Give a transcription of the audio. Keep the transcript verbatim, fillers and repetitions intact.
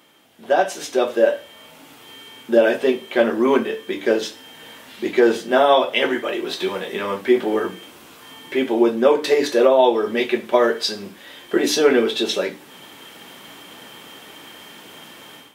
That's the stuff that that I think kind of ruined it, because because now everybody was doing it, you know, and people were people with no taste at all were making parts, and pretty soon it was just like